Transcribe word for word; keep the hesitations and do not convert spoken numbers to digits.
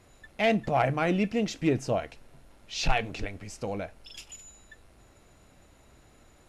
And buy mein Lieblingsspielzeug. Scheibenklinkpistole.